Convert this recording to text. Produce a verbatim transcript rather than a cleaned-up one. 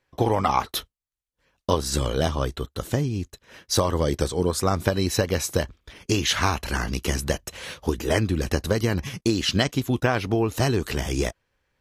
koronát! Azzal lehajtotta fejét, szarvait az oroszlán felé szegezte, és hátrálni kezdett, hogy lendületet vegyen, és nekifutásból felöklelje.